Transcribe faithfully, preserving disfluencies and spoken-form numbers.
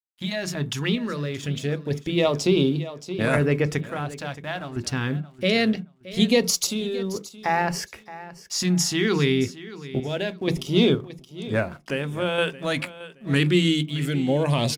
He has a dream relationship with B L T, yeah. where they get to cross-talk that all the time. And he gets to ask sincerely, what up with Q? Yeah, they have, uh, like, maybe even more hostile.